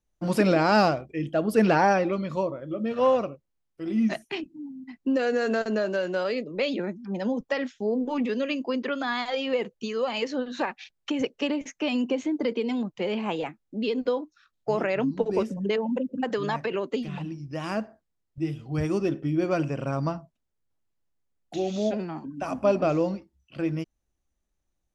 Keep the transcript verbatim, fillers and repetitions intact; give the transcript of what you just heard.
Estamos en la A, estamos en la A, es lo mejor, es lo mejor. Feliz. No, no, no, no, no, no, yo- ve, yo- a mí no me gusta el fútbol, yo no le encuentro nada divertido a eso, o sea, ¿qué, se- crees que en qué se entretienen ustedes allá? Viendo No, correr un ¿no poco ves de hombres tras de una la pelota y ya. calidad del juego del pibe Valderrama? Cómo No, tapa el balón, René